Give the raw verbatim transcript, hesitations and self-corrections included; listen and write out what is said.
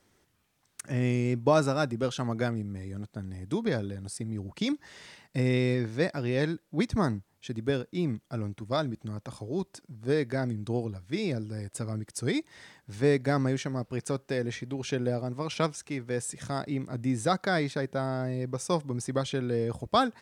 בועז ארד דיבר שם גם עם יונתן דובי על נושאים ירוקים, ואריאל ויטמן שדיבר עם אלון תובל מתנועת תחרות, וגם עם דרור לוי על צבא מקצועי, וגם היו שם פריצות לשידור של ארן ורשבסקי, ושיחה עם עדי זכאי שהייתה בסוף במסיבה של חופל,